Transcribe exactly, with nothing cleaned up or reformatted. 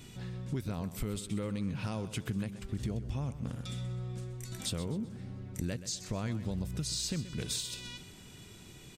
without first learning how to connect with your partner. So, let's try one of the simplest